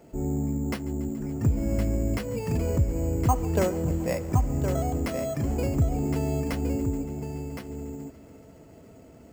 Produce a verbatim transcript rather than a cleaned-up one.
After Effects. After Effects.